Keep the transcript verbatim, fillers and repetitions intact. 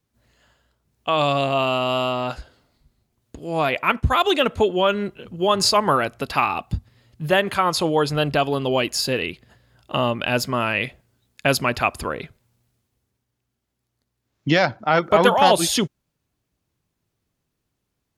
Uh, boy, I'm probably going to put one one Summer at the top, then Console Wars, and then Devil in the White City um, as my as my top three. Yeah, I, but I they're all probably... super.